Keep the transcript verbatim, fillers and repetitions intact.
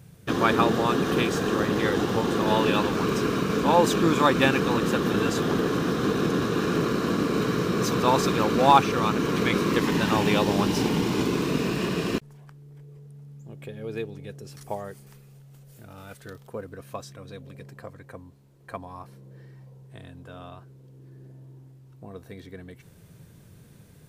By how long the case is right here as opposed to all the other ones. All the screws are identical except for this one. This one's also got a washer on it, which makes it different than all the other ones. Okay, I was able to get this apart. Uh, after quite a bit of fussing, I was able to get the cover to come come off. And uh, one of the things you're going to make